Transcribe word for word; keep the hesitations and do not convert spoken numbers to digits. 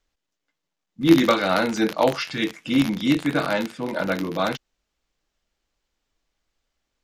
Wir Liberalen sind auch strikt gegen jedwede Einführung einer globalen